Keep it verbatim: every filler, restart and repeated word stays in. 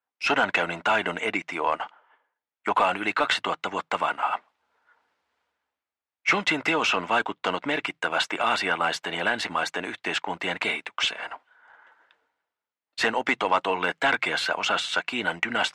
sodankäynnin taidon editioon, joka on yli kaksituhatta vuotta vanha. Xunzin teos on vaikuttanut merkittävästi aasialaisten ja länsimaisten yhteiskuntien kehitykseen. Sen opit ovat olleet tärkeässä osassa Kiinan dynastian